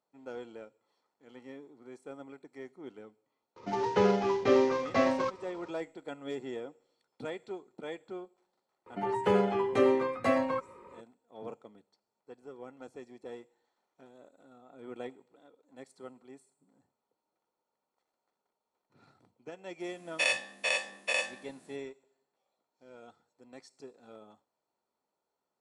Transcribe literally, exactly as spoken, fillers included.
ഉണ്ടാവില്ല, അല്ലെങ്കിൽ ഉപദേശിച്ചാൽ നമ്മളിട്ട് കേൾക്കൂല. I would like to convey here, try to try to understand and overcome it. That is the one message which I uh, uh, I would like. Uh, next one, please. Then again, um, we can say uh, the next uh,